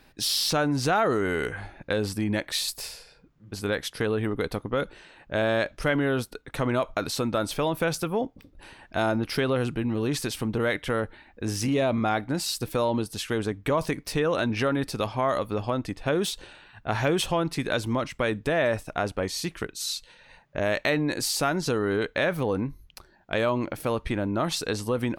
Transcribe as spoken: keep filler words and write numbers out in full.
Sanzaru is the next is the next trailer here we're going to talk about. Uh, premieres coming up at the Sundance Film Festival, and the trailer has been released. It's from director Zia Magnus. The film is described as a gothic tale and journey to the heart of the haunted house, a house haunted as much by death as by secrets. Uh, in Sanzaru, Evelyn, a young Filipina nurse, is living